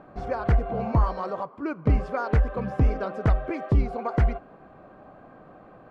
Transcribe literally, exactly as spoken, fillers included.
Je vais arrêter pour maman, le rap le bis, je vais arrêter comme Zidane, c'est ta bêtise, on va éviter.